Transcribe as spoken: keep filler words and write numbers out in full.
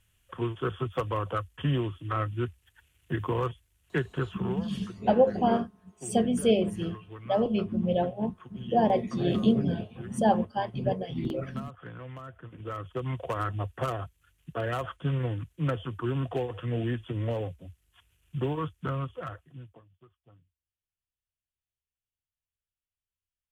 process is about appeals now because it is wrong. Abo kwa Sabizeze nabo bigumiraho baragiye inka zabo kandi banahiba. By afternoon, in the Supreme Court, no wasting more. Those things are inconsistent.